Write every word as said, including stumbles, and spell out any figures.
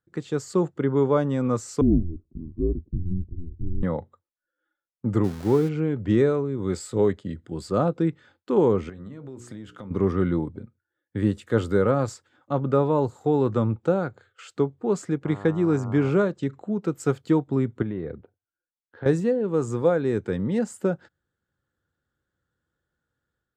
часов пребывания на солнце, жаркий летний денек. Другой же, белый, высокий и пузатый, тоже не был слишком дружелюбен, ведь каждый раз обдавал холодом так, что после приходилось бежать и кутаться в теплый плед. Хозяева звали это место